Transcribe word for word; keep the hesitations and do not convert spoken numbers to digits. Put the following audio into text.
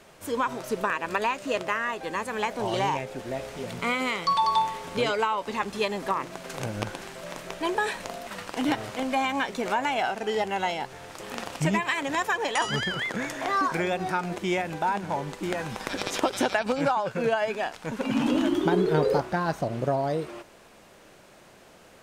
ซื้อมาหกสิบบาทอะมาแลกเทียนได้เดี๋ยวน่าจะมาแลกตรงนี้แหละจุดแลกเทียนอ่าเดี๋ยวเราไปทำเทียนกันก่อนนั่นปะแดงๆอะเขียนว่าอะไรอะเรือนอะไรอะฉันนั่งอ่านให้แม่ฟังเห็นแล้วเรือนทำเทียนบ้านหอมเทียนชดแต่เพิ่งรอเอือเองอะมันเอาปากก้าสองร้อย